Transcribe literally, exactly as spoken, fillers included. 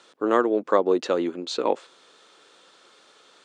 Bernardo will probably tell you himself.